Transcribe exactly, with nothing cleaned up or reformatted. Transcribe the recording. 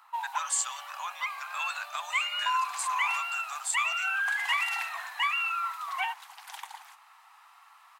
الدوري السعودي اول اول اول انتقالات الخساره ومبدا الدوري السعودي